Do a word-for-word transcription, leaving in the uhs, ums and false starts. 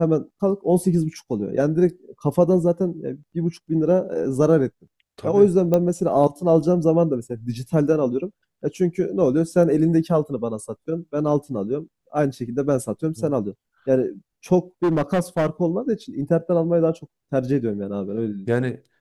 Hemen kalk on sekiz buçuk oluyor. Yani direkt kafadan zaten e, bir buçuk bin lira e, zarar ettim. Ya o Tabii. yüzden ben mesela altın alacağım zaman da mesela dijitalden alıyorum. Ya çünkü ne oluyor? Sen elindeki altını bana satıyorsun. Ben altın alıyorum. Aynı şekilde ben satıyorum, sen alıyorsun. Yani çok bir makas farkı olmadığı için internetten almayı daha çok tercih ediyorum yani abi. Ben öyle diyeyim sana. Yani